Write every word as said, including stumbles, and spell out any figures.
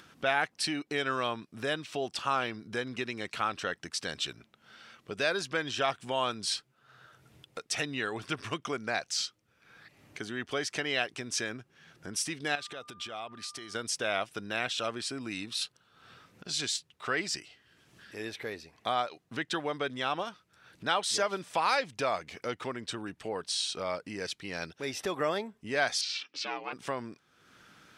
back to interim, then full-time, then getting a contract extension. But that has been Jacques Vaughn's tenure with the Brooklyn Nets. Because he replaced Kenny Atkinson. Then Steve Nash got the job, but he stays on staff. Then Nash obviously leaves. This is just crazy. It is crazy. Uh, Victor Wembanyama, now seven five, Doug, according to reports, uh, E S P N. Wait, he's still growing? Yes. So it went from